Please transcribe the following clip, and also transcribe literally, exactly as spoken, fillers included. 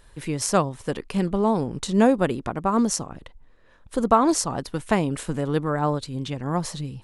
for yourself that it can belong to nobody but a Barmecide, for the Barmecides were famed for their liberality and generosity.